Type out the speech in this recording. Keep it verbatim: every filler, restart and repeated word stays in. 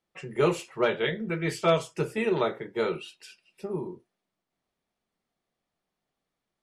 ghostwriting, then he starts to feel like a ghost, too.